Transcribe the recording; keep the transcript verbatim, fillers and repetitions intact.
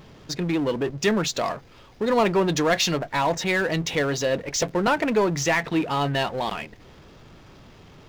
is going to be a little bit dimmer star. We're going to want to go in the direction of Altair and Tarazed, except we're not going to go exactly on that line.